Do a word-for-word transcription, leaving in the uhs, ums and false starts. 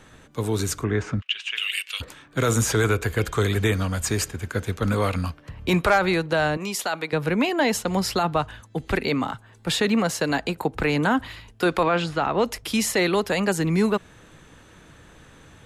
pa vozi s kolesom čez celo leto. Razen seveda takrat, ko je ledeno na cesti, takrat je pa nevarno. In pravijo, da ni slabega vremena, je samo slaba oprema. Pa širimo se na Ekoprena, to je pa vaš zavod, ki se je lotil enega zanimivega